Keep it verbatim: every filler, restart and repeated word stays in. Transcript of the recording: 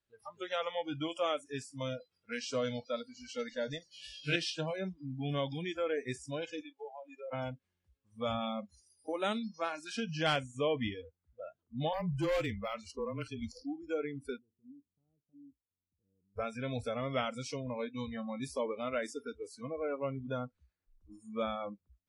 همونطور که الان ما به دو تا از اسم رشته‌های مختلفش اشاره کردیم، رشته‌های گوناگونی داره، اسمای خیلی باحالی دارن و کلاً ورزش جذابیه. ما هم داریم ورزشکاران خیلی خوبی داریم. وزیر محترم ورزشمون آقای دنیامالی سابقا رئیس فدراسیون آقای اقرانی بودن و